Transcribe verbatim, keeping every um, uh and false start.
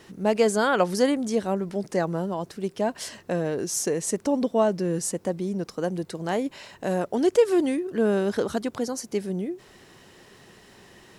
magasin. Alors vous allez me dire hein, le bon terme, hein, en tous les cas, euh, cet endroit de cette abbaye Notre-Dame de Tournaille. Euh, on était venu, le Radio Présence était venu.